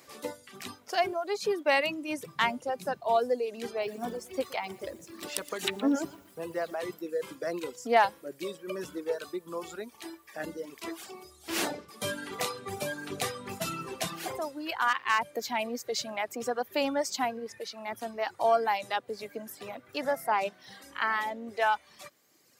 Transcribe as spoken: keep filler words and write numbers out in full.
So I noticed she's wearing these anklets that all the ladies wear, you know, these thick anklets. Shepherd women, mm-hmm. when they are married, they wear the bangles. Yeah. But these women, they wear a big nose ring and the anklets. So we are at the Chinese fishing nets. These are the famous Chinese fishing nets and they're all lined up, as you can see, on either side. And uh,